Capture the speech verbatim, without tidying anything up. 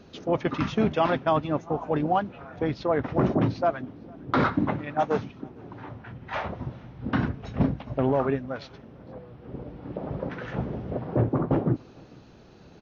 four fifty-two, Dominic Palladino four forty-one, Jay Sawyer four twenty-seven, and others a little low we didn't list.